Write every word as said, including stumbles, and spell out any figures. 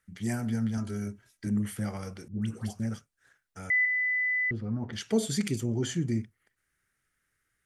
bien, bien, bien de, de nous le faire, euh, de, de nous transmettre. Euh, Vraiment, ok. Je pense aussi qu'ils ont reçu des,